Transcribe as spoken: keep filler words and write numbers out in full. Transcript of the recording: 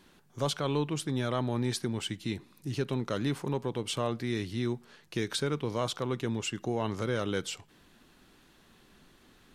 Δάσκαλό του στην Ιερά Μονή στη μουσική. Είχε τον καλήφωνο πρωτοψάλτη Αιγείου και εξαίρετο δάσκαλο και μουσικό Ανδρέα Λέτσο.